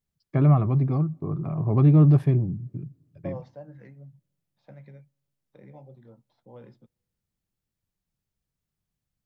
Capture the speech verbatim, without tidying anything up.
اتكلم على بادي جارد ولا هو بادي جارد ده فيلم اه تقريبا؟ استنى تقريبا، استنى كده، تقريبا بودي جارد هو الاسم.